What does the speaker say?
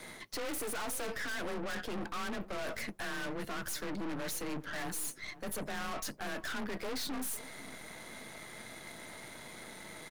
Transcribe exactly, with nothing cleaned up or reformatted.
Joyce is also currently working on a book uh, with Oxford University Press that's about uh, congregational